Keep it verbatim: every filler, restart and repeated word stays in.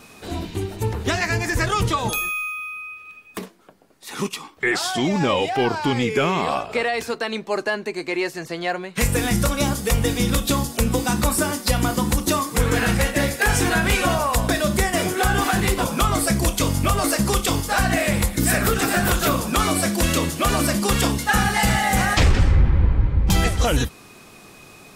¡Ya dejan ese serrucho! ¡Serrucho! Es ay, una ay, oportunidad. Ay. ¿Qué era eso tan importante que querías enseñarme? Esta es la historia de un debilucho, un poca cosa llamado Cucho. Muy buena gente, casi un amigo, pero tiene un loro maldito. No los escucho, no los escucho. ¡Dale! ¡Serrucho, serrucho! No los escucho, no los escucho. ¡Dale! Al